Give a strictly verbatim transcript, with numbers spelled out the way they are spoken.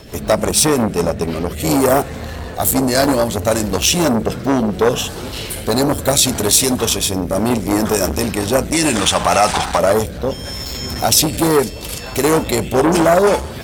Está presente la tecnología, a fin de año vamos a estar en doscientos puntos, tenemos casi trescientos sesenta mil clientes de Antel que ya tienen los aparatos para esto, así que creo que por un lado